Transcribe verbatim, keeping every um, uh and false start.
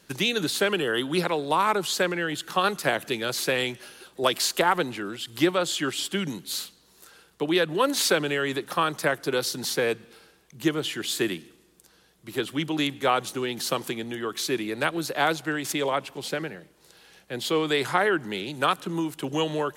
the dean of the seminary, we had a lot of seminaries contacting us saying, like scavengers, give us your students. But we had one seminary that contacted us and said, give us your city, because we believe God's doing something in New York City. And that was Asbury Theological Seminary. And so they hired me not to move to Wilmore,